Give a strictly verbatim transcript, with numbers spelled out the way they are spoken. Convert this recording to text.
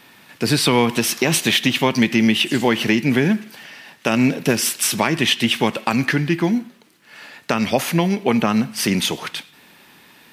Das ist so das erste Stichwort, mit dem ich über euch reden will. Dann das zweite Stichwort Ankündigung, dann Hoffnung und dann Sehnsucht.